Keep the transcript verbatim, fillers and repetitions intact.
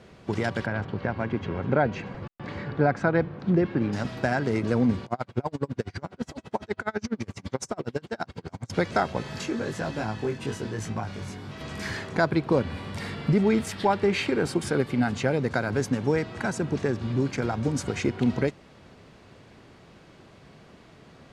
bucuria pe care ați putea face celor dragi. Relaxare deplină pe aleile unui parc, la un loc de joacă sau poate că ajungeți într-o sală de teatru, la un spectacol și veți avea apoi ce să dezbateți. Capricorn. Dibuiți poate și resursele financiare de care aveți nevoie ca să puteți duce la bun sfârșit un proiect